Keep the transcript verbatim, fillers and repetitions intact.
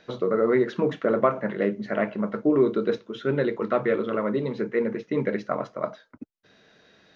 kasutada ka kõigeks muuks peale partneri leidmise, rääkimata kuulujutudest, kus õnnelikult abielus olevad inimesed teineteist Tinderist avastavad.